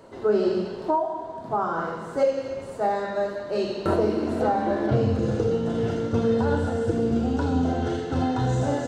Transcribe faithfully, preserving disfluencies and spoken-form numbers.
three, four, five, six, seven, eight, six, seven, eight.